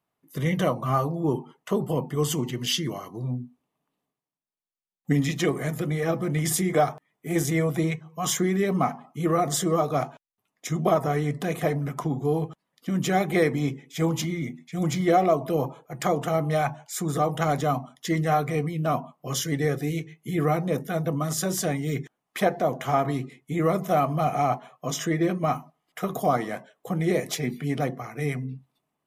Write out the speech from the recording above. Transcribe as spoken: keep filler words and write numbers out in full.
သတင်းထောက်ငါးဦးကိုထုတ်ဖော်ပြောဆိုခြင်းမရှိပါဘူး။ဝန်ကြီးချုပ် Anthony Albanese က A S I O သည် Australia မှာ Iran အစိုးရကဂျူးဘာသာရေးတိုက်ခိုက်မှုတစ်ခုကိုညွှန်ကြားခဲ့ပြီးယုံကြည်ယုံကြည်ရလောက်သောအထောက်အထားများစုဆောင်းထားကြောင်းကြေညာခဲ့ပြီးနောက် Australia သည် Iran နှင့်သံတမန်ဆက်ဆံရေးဖြတ်တောက်ထားပြီး Iran သံအမတ်အား Australia မှထွက်ခွာရန်ခုနှစ်ရက်အချိန်ပေးလိုက်ပါတယ်။